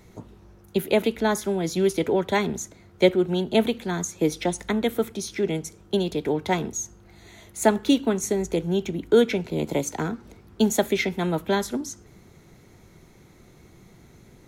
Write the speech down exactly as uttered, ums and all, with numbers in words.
If every classroom was used at all times, that would mean every class has just under fifty students in it at all times. Some key concerns that need to be urgently addressed are insufficient number of classrooms,